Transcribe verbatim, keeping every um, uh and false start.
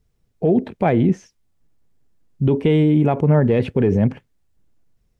outro país do que ir lá pro Nordeste, por exemplo.